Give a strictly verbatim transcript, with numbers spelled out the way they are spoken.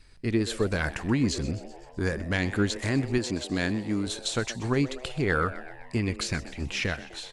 It is for that reason that bankers and businessmen use such great care in accepting checks.